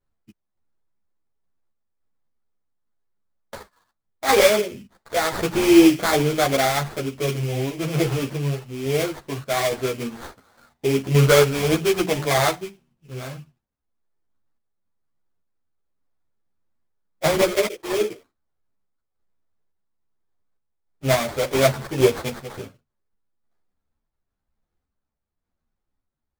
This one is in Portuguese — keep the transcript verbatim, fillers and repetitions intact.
Aí, eu acho que caiu na graça de todo mundo nos últimos dias, por causa dos últimos ajudos do conclave, né? Ainda bem que... Nossa, eu assistiria, sim, sim, sim.